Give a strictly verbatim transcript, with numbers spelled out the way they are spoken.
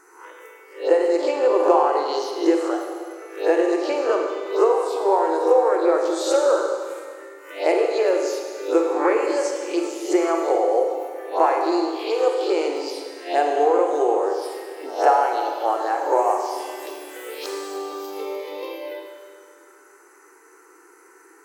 That in the kingdom of God it is different. That in the kingdom, those who are in authority are to serve. And he gives the greatest example by being King of Kings and Lord of Lords, dying upon that cross.